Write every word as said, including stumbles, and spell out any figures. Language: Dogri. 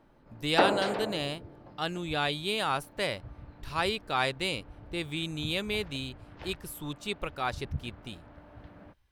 दयानंद ने अनुयायियें आस्तै ठाई कायदें ते विनियमें दी इक सूची प्रकाशत कीती।